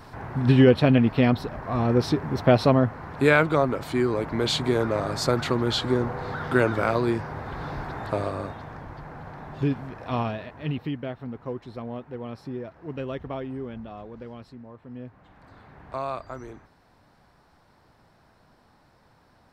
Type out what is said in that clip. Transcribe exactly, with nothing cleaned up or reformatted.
Did you attend any camps uh, this this past summer? Yeah, I've gone to a few, like Michigan, uh, Central Michigan, Grand Valley. Uh, Did, uh, any feedback from the coaches on what they want to see, what they like about you, and uh, what they want to see more from you? Uh, I mean,